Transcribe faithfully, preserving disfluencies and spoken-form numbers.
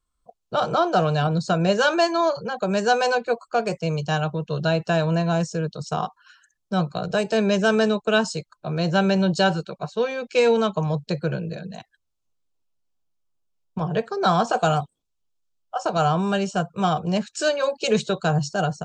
な、なんだろうね、あのさ、目覚めの、なんか目覚めの曲かけてみたいなことを大体お願いするとさ、なんか大体目覚めのクラシックか目覚めのジャズとかそういう系をなんか持ってくるんだよね。まああれかな、朝から、朝からあんまりさ、まあね、普通に起きる人からしたらさ、